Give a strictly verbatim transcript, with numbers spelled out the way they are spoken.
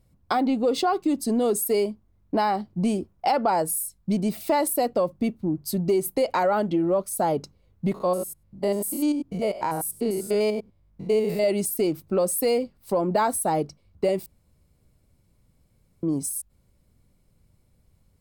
And e go shock you to know say na the Egbers be the first set of people to dey stay around the rock side because dem see there as place wey dey very safe, plus say from that side dem miss.